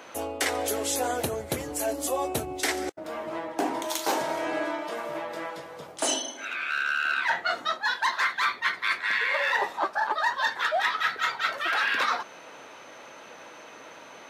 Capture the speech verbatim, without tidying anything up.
就像用云彩做个证。